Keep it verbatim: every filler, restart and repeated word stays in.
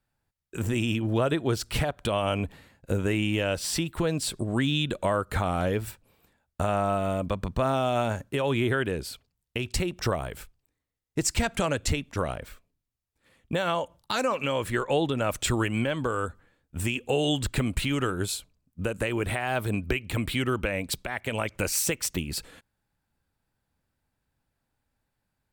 the what it was kept on, the uh, sequence read archive. Uh, bah, bah, bah. Oh, yeah, here it is. A tape drive. It's kept on a tape drive. Now, I don't know if you're old enough to remember the old computers that they would have in big computer banks back in like the sixties.